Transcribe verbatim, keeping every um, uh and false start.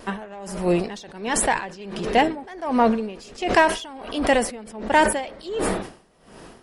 na rozwój naszego miasta, a dzięki temu będą mogli mieć ciekawszą, interesującą pracę i